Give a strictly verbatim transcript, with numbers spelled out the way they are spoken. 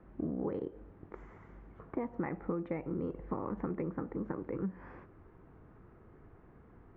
Wait, that's my project mate for something something something.